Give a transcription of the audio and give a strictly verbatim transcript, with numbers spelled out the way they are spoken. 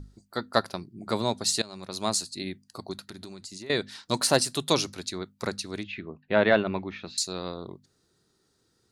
как, как там, говно по стенам размазать и какую-то придумать идею. Но, кстати, тут тоже против, противоречиво. Я реально могу сейчас... Э,